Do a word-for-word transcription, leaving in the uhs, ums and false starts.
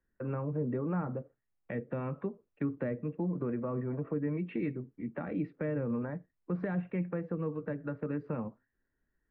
não rendeu nada. É tanto que o técnico Dorival Júnior foi demitido e tá aí esperando, né? Você acha que é que vai ser o novo técnico da seleção?